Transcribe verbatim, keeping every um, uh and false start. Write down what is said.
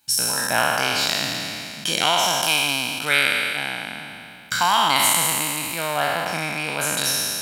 validation, guilt, great calmness. You feel like, okay, maybe it wasn't just